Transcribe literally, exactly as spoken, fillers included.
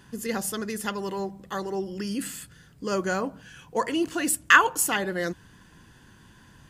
You can see how some of these have a little, our little leaf logo, or any place outside of Ansel.